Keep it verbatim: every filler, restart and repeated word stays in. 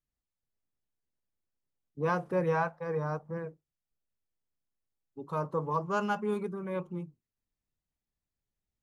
याद कर, याद कर, याद कर। बुखार तो बहुत बार नापी होगी तूने अपनी।